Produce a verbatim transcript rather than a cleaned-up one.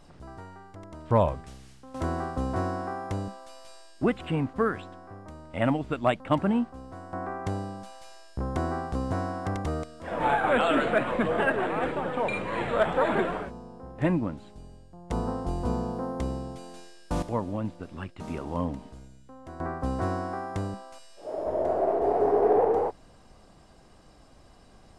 Frog. Which came first? Animals that like company? Penguins. Or ones that like to be alone?